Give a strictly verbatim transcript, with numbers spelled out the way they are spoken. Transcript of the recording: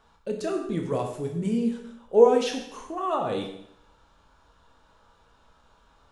Don't be rough with me, or I shall cry.